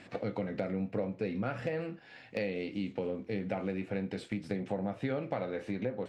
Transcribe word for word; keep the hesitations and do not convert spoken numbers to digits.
conectarle un prompt de imagen eh, y puedo eh, darle diferentes feeds de información para decirle, pues